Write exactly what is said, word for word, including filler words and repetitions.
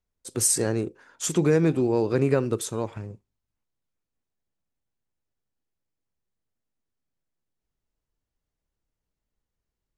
بس يعني صوته جامد واغانيه جامده بصراحه يعني.